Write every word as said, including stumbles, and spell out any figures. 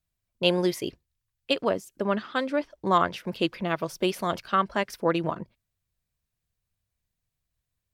named Lucy. It was the one hundredth launch from Cape Canaveral Space Launch Complex forty-one.